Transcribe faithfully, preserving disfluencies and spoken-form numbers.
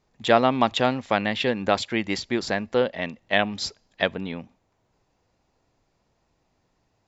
Jalan Machang Financial Industry Disputes Center and Elms Avenue